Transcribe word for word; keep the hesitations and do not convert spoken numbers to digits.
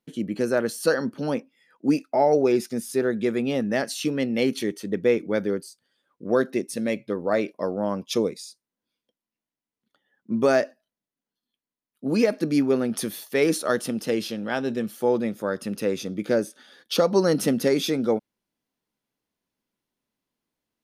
because at a certain point, we always consider giving in. That's human nature to debate whether it's worth it to make the right or wrong choice. But we have to be willing to face our temptation rather than folding for our temptation, because trouble and temptation go